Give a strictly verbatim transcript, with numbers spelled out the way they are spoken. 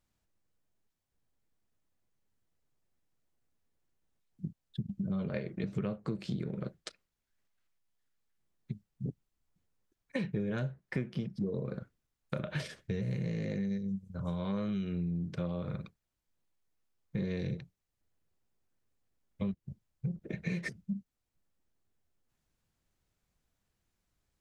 なライブでブラック企業だった。ブラック企業だったら、えー、なんだ、えー、なん